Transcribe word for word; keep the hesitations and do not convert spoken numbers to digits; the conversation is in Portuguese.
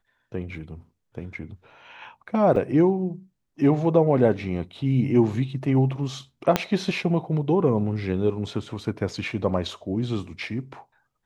Entendido, entendido. Cara, eu eu vou dar uma olhadinha aqui. Eu vi que tem outros. Acho que se chama como dorama, um gênero. Não sei se você tem assistido a mais coisas do tipo.